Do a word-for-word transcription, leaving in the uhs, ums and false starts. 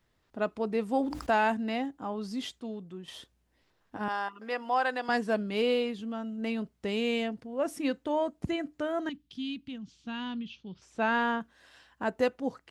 para poder voltar, né, aos estudos. A memória não é mais a mesma, nem o tempo. Assim, eu estou tentando aqui pensar, me esforçar, até porque